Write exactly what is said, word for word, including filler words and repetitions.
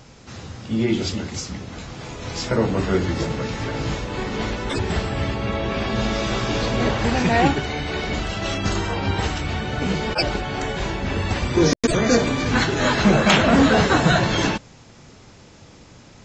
이해해 줬으면 좋겠습니다. 새로운 걸 보여드리기 위한 거니까. 그런가요?